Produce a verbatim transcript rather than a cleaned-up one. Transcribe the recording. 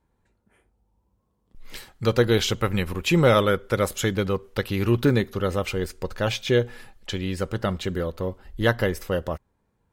Do tego jeszcze pewnie wrócimy, ale teraz przejdę do takiej rutyny, która zawsze jest w podcaście, czyli zapytam Ciebie o to, jaka jest Twoja pasja?